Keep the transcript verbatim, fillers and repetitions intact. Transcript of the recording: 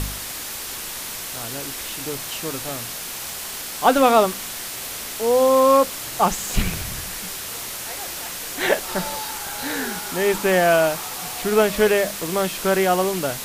Hala üç kişi dört kişi orada, tamam. Hadi bakalım. Hop. As. Neyse ya. Şuradan şöyle o zaman şu karıyı alalım da.